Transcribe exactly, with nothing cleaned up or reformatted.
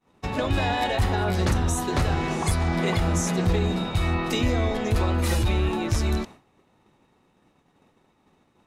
No matter how they toss the dice, it has to be the only one for me is you.